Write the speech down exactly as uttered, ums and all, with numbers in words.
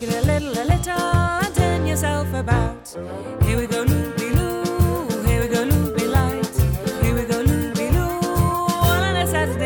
Get a little, a little, and turn yourself about. Here we go, loopy-loo, here we go, loopy light. Here we go, loopy-loo, all on a Saturday.